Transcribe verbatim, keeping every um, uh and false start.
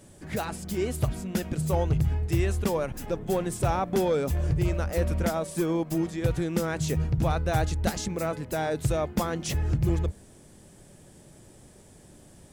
Хаски собственной персоной, дестройер, довольный собою. И на этот раз все будет иначе. Подачи тащим, разлетаются панчи. Нужно